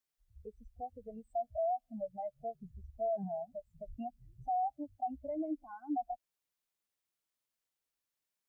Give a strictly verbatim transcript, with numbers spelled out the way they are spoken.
Esses cookies, eles são ótimos, né? Cookies, uhum. Esses cookies são ótimos para incrementar, né?